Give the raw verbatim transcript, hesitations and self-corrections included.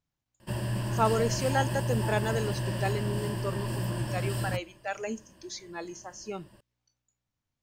Favoreció el alta temprana del hospital en un entorno comunitario para evitar la institucionalización.